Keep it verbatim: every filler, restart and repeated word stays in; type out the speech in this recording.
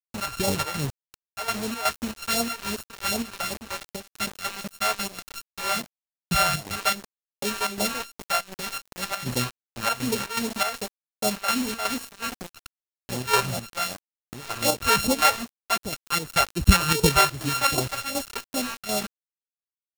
Einfach, ich kann